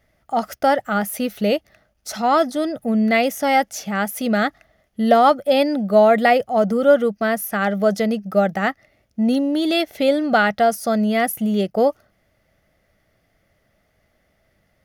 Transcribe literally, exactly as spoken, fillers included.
अख्तर आसिफले छ जुन उन्नाइस सय छयासीमा लभ एन्ड गडलाई अधुरो रूपमा सार्वजनिक गर्दा निम्मीले फिल्मबाट सन्यास लिएको